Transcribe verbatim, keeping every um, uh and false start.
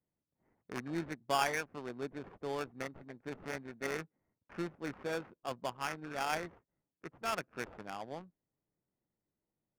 A music buyer for religious stores mentioned in Christianity Today truthfully says of Behind the Eyes, it's not a Christian album.